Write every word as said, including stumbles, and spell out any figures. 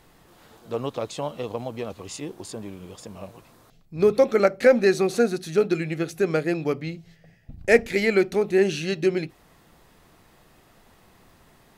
Donc notre action est vraiment bien appréciée au sein de l'université Marien-Ngouabi. Notons que la crème des anciens étudiants de l'université Marien-Ngouabi est créée le trente et un juillet deux mille quinze.